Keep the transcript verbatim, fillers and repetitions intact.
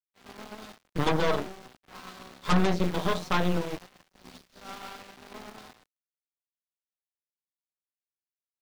मगर हम में से बहुत सारे लोग